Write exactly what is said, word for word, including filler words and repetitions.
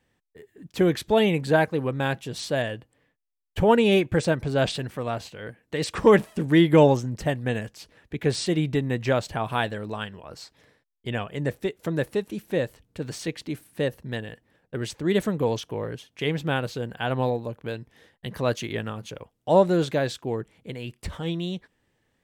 to explain exactly what Matt just said, twenty-eight percent possession for Leicester. They scored three goals in ten minutes because City didn't adjust how high their line was. You know, in the from the fifty-fifth to the sixty-fifth minute, there was three different goal scorers: James Maddison, Ademola Lookman, and Kelechi Iheanacho. All of those guys scored in a tiny